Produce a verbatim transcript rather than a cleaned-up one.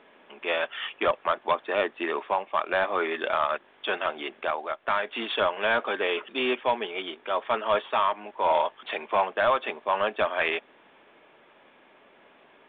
嘅藥物或者係治療方法咧去啊進行研究嘅。大致上咧，佢哋呢一方面嘅研究分開三個情況。第一個情況咧就係